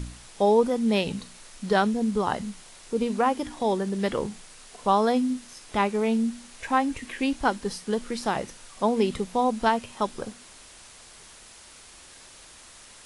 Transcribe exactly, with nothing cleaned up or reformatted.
old and maimed, dumb and blind, with a ragged hole in the middle, crawling, staggering, trying to creep up the slippery sides, only to fall back helpless.